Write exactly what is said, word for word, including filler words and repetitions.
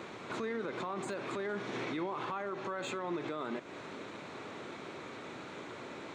clear, the concept clear, you want higher pressure on the gun.